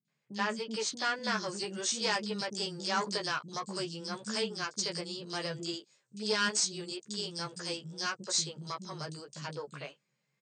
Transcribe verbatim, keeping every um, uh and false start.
ꯇꯥꯖꯤꯀꯤꯁꯇꯥꯟꯅ ꯍꯧꯖꯤꯛ ꯔꯨꯁꯤꯌꯥꯒꯤ ꯃꯇꯦꯡ ꯌꯥꯎꯗꯅ ꯃꯈꯣꯏꯒꯤ ꯉꯝꯈꯩ ꯉꯥꯛꯆꯒꯅꯤ ꯃꯔꯝꯗꯤ ꯄꯤꯌꯥꯟꯁ ꯌꯨꯅꯤꯠꯀꯤ ꯉꯝꯈꯩ ꯉꯥꯛꯄꯁꯤꯡ ꯃꯐꯝ ꯑꯗꯨ ꯊꯥꯗꯣꯛꯈ꯭ꯔꯦ꯫